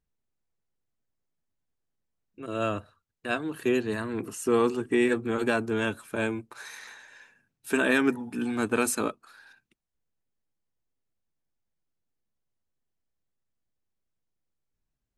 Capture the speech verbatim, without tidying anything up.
اه يا عم خير يا عم، بس بقول لك ايه يا ابني، وجع الدماغ فاهم. فين ايام المدرسة بقى؟